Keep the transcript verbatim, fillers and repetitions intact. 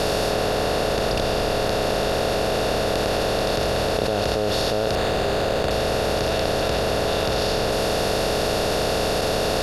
that first set.